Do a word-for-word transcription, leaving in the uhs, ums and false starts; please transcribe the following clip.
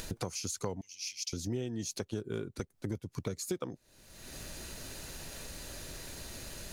to wszystko może się jeszcze zmienić, takie, te, tego typu teksty. Tam